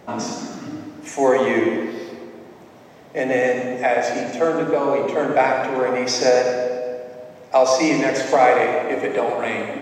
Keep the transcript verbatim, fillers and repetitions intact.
for you. And then as he turned to go, he turned back to her and he said, I'll see you next Friday if it don't rain.